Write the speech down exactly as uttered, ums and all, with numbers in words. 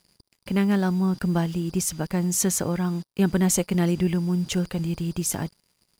Kenangan lama kembali disebabkan seseorang yang pernah saya kenali dulu munculkan diri di saat